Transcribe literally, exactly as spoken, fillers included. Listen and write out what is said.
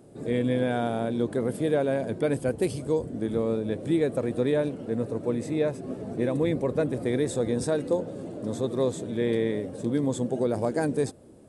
En la, lo que refiere a la, al plan estratégico de lo, del despliegue territorial de nuestros policías, era muy importante este egreso aquí en Salto. Nosotros le subimos un poco las vacantes.